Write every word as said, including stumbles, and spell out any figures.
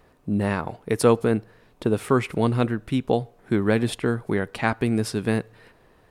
now. It's open to the first one hundred people who register. We are capping this event